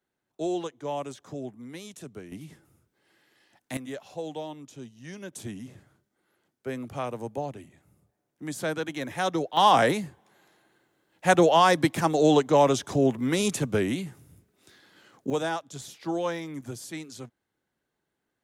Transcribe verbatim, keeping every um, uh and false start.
all that God has called me to be, and yet hold on to unity being part of a body. Let me say that again. How do I, how do I become all that God has called me to be without destroying the sense of